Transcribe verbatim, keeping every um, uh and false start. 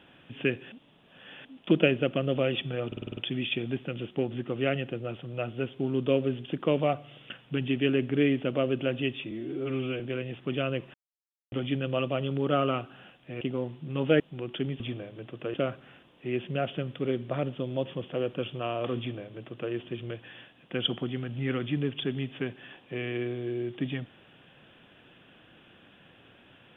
Tutaj zaplanowaliśmy oczywiście występ zespołu Bzykowianie, to jest nasz, nasz zespół ludowy z Bzykowa. Będzie wiele gry i zabawy dla dzieci, różne, wiele niespodzianek, rodzinne malowanie murala, takiego nowego, bo czym jest rodzinę. My tutaj jest miastem, które bardzo mocno stawia też na rodzinę. My tutaj jesteśmy, też obchodzimy Dni Rodziny w Trzemicy, tydzień